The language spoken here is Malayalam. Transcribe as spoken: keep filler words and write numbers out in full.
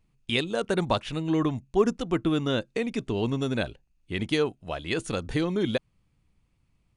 എല്ലാത്തരം ഭക്ഷണങ്ങളോടും പൊരുത്തപ്പെട്ടുവെന്ന് എനിക്ക് തോന്നുന്നതിനാൽ എനിക്ക് വലിയ ശ്രദ്ധയൊന്നുമില്ല.